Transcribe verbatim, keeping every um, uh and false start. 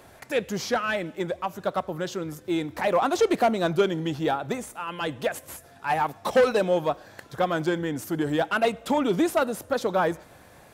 to shine in the Africa Cup of Nations in Cairo, and they should be coming and joining me here. These are my guests. I have called them over to come and join me in the studio here, and I told you these are the special guys